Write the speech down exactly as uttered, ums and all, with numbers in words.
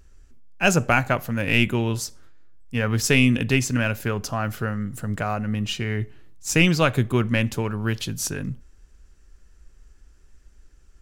As a backup from the Eagles, you know, we've seen a decent amount of field time from, from Gardner Minshew. Seems like a good mentor to Richardson.